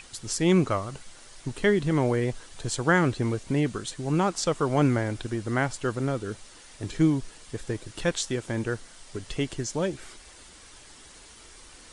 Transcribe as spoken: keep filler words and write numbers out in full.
was the same God who carried him away to surround him with neighbors who will not suffer one man to be the master of another, and who, if they could catch the offender, would take his life.